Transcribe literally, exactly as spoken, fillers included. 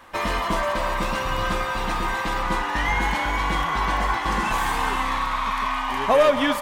Hello, use